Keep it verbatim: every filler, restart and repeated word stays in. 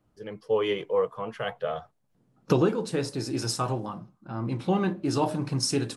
an employee or a contractor? The legal test is, is a subtle one. Um, employment is often considered to